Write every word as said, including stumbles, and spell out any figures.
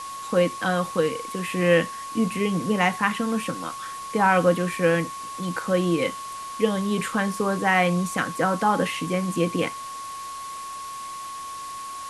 回呃回就是预知你未来发生了什么。第二个就是你可以任意穿梭在你想交到的时间节点。